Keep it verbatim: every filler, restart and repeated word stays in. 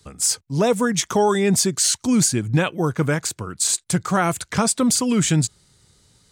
Leverage Corient's exclusive network of experts to craft custom solutions